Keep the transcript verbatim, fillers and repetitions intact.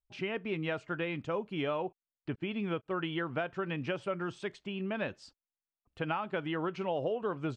champion yesterday in Tokyo, defeating the thirty-year veteran in just under sixteen minutes. Tanaka, the original holder of this